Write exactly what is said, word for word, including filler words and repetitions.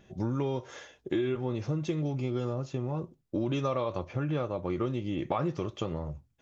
물론 일본이 선진국이긴 하지만 우리나라가 더 편리하다 뭐 이런 얘기 많이 들었잖아.